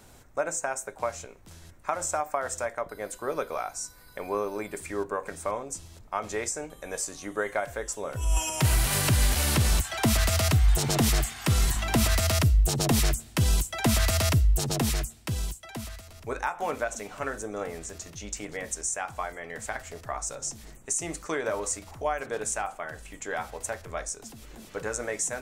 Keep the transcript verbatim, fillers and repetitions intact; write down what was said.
Let us ask the question, how does Sapphire stack up against Gorilla Glass? And will it lead to fewer broken phones? I'm Jason, and this is U-Break iFix Learn. With Apple investing hundreds of millions into G T Advance's Sapphire manufacturing process, it seems clear that we'll see quite a bit of Sapphire in future Apple tech devices. But does it make sense